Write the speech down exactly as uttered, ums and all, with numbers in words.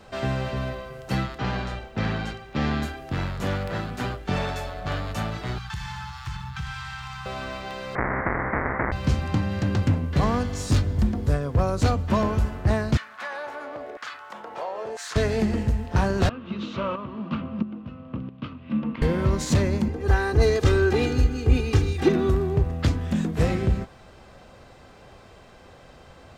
Once there was a boy and boy said, I love you so. Girl said, I never leave you. They